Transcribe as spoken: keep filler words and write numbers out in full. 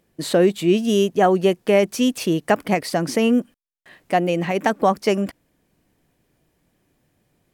粹主義右翼嘅支持急劇上升。近年喺德國政